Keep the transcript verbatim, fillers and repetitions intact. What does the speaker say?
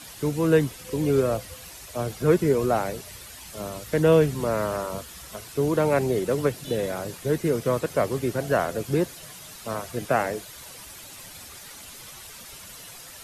chú Vũ Linh cũng như à, giới thiệu lại à, cái nơi mà à, chú đang ăn nghỉ đó quý vị, để à, giới thiệu cho tất cả quý vị khán giả được biết à, hiện tại